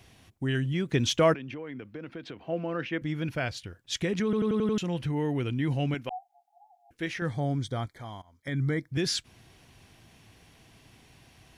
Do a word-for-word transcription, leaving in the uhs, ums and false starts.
where you can start enjoying the benefits of homeownership even faster. Schedule a personal tour with a new home advisor at fisher homes dot com and make this